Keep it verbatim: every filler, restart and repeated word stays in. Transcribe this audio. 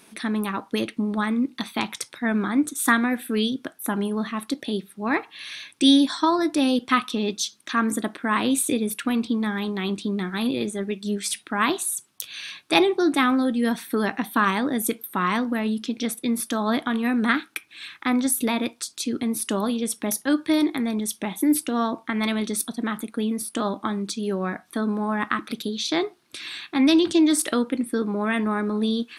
coming out with one effect per month. Some are free, but some you will have to pay for. The holiday package comes at a price. It is twenty-nine ninety-nine. It is a reduced price. Then it will download you a, a file, a zip file, where you can just install it on your Mac and just let it to install. You just press open and then just press install, and then it will just automatically install onto your Filmora application. And then you can just open Filmora normally